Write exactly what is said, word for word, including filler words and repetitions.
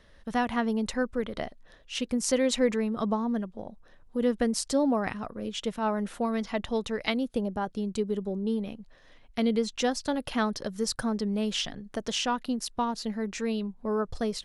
Without having interpreted it, she considers her dream abominable, would have been still more outraged if our informant had told her anything about the indubitable meaning, and it is just on account of this condemnation that the shocking spots in her dream were replaced